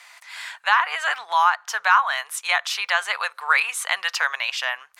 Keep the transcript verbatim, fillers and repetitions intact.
That is a lot to balance, yet she does it with grace and determination.